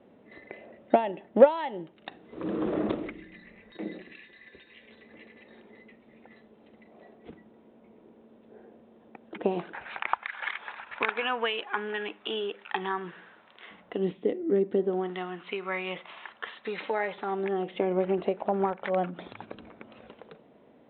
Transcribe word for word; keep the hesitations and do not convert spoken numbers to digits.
Run, run! Okay. We're gonna wait. I'm gonna eat, and I'm gonna sit right by the window and see where he is. Because before I saw him in the next yard, we're gonna take one more glimpse.